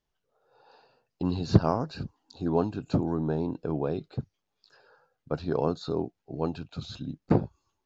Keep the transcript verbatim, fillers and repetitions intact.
In his heart, he wanted to remain awake, but he also wanted to sleep.